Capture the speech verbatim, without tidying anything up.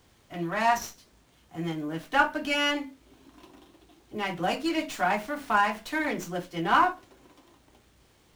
and rest, and then lift up again. And I'd like you to try for five turns, lifting up